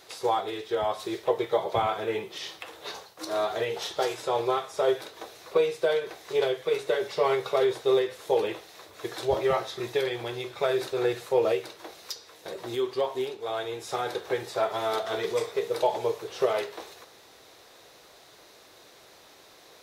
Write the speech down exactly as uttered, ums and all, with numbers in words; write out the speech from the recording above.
slightly ajar, so you've probably got about an inch, uh, an inch space on that. So please don't, you know, please don't try and close the lid fully, because what you're actually doing when you close the lid fully, uh, you'll drop the ink line inside the printer uh, and it will hit the bottom of the tray.